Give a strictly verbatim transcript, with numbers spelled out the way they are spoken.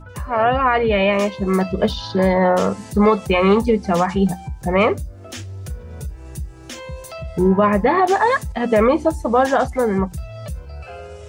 حرارة عالية يعني عشان ما تبقاش آه، تموت يعني انتي بتشوحيها. تمام. وبعدها بقى هتعملي صلصة بره اصلا المكرونة.